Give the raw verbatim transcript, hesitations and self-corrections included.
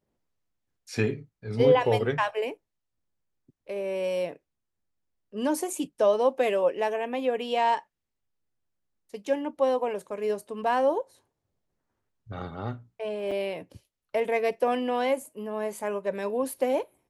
Sí, es muy pobre. Lamentable. Eh, no sé si todo, pero la gran mayoría, o sea, yo no puedo con los corridos tumbados. Ajá. Eh, el reggaetón no es, no es algo que me guste.